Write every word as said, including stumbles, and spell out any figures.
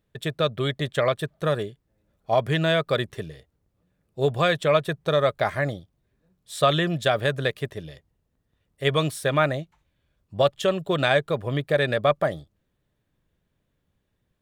ଚିତ ଦୁଇଟି ଚଳଚ୍ଚିତ୍ରରେ ଅଭିନୟ କରିଥିଲେ, ଉଭୟ ଚଳଚ୍ଚିତ୍ରର କାହାଣୀ ସଲିମ୍ ଜାଭେଦ୍ ଲେଖିଥିଲେ, ଏବଂ ସେମାନେ ବଚ୍ଚନ୍‌ଙ୍କୁ ନାୟକ ଭୂମିକାରେ ନେବା ପାଇଁ